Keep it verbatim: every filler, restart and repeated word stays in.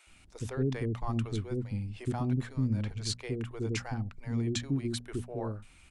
The third day Pont was with me, he found a coon that had escaped with a trap nearly two weeks before.